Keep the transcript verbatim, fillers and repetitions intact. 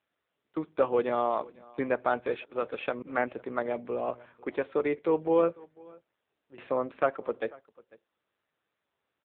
tudta, hogy a tündérpáncél sorozata sem menteti meg ebből a kutyaszorítóból, viszont felkapott egy